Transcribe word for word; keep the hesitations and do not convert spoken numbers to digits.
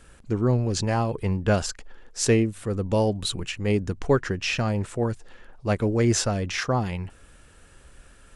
The room was now in dusk, save for the bulbs which made the portrait shine forth like a wayside shrine.